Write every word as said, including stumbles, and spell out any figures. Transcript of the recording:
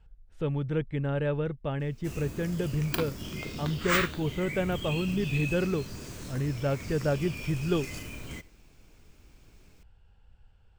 समुद्रकिनाऱ्यावर पाण्याची प्रचंड भिंत आमच्यावर कोसळताना पाहून मी भेदरलो आणि जागच्या जागीच थिजलो.